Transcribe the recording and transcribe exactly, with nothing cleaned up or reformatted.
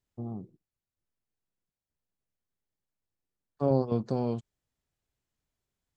Mm. Todo, todo.